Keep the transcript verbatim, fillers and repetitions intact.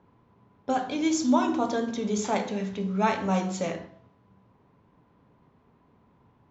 But it is more important to decide to have the right mindset.